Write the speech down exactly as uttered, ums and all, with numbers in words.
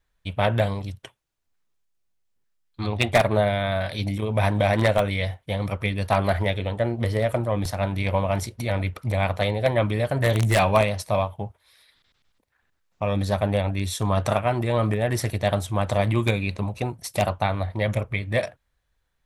di Padang gitu. Mungkin karena ini juga bahan-bahannya kali ya, yang berbeda tanahnya gitu kan. Kan biasanya kan kalau misalkan di rumah makan si yang di Jakarta ini kan ngambilnya kan dari Jawa ya setahu aku. Kalau misalkan yang di Sumatera kan dia ngambilnya di sekitaran Sumatera juga gitu. Mungkin secara tanahnya berbeda,